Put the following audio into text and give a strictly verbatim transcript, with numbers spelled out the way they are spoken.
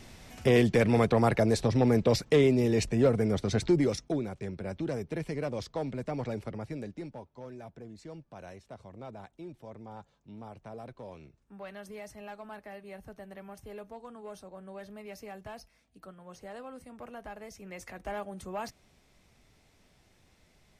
El termómetro marca en estos momentos en el exterior de nuestros estudios una temperatura de trece grados. Completamos la información del tiempo con la previsión para esta jornada. Informa Marta Alarcón. Buenos días. En la comarca del Bierzo tendremos cielo poco nuboso con nubes medias y altas y con nubosidad de evolución por la tarde sin descartar algún chubasco.